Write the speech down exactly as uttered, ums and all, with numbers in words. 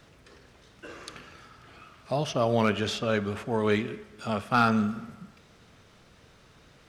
Also, I want to just say before we uh, find